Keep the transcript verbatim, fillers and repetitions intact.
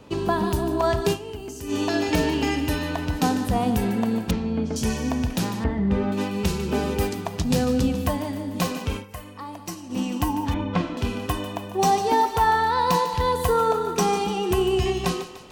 把我的心放在你的心坎里，有一份爱的礼物，我要把它送给你。